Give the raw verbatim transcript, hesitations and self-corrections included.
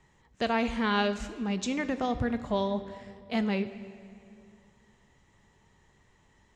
that I have my junior developer, Nicole, and my